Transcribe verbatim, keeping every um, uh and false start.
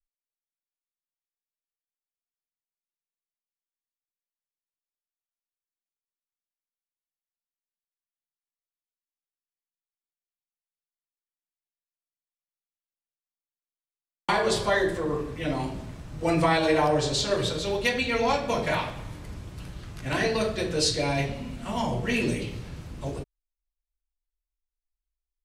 I was fired for, you know, one violate hours of service. I said, well, get me your logbook out. And I looked at this guy, oh, really?